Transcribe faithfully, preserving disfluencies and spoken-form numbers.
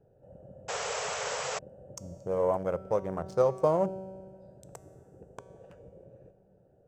So I'm going to plug in my cell phone.